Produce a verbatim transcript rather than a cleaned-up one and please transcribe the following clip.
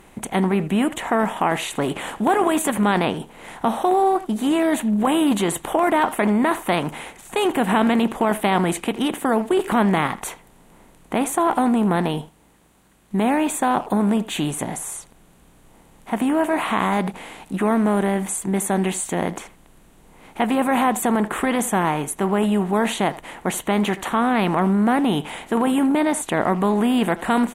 and rebuked her harshly. What a waste of money! A whole year's wages poured out for nothing. Think of how many poor families could eat for a week on that. They saw only money. Mary saw only Jesus. Have you ever had your motives misunderstood? Have you ever had someone criticize the way you worship or spend your time or money, the way you minister or believe or come